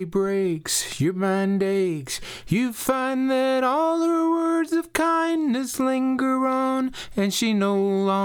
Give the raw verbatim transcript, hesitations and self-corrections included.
breaks, your mind aches, you find that all her words of kindness linger on, and she no longer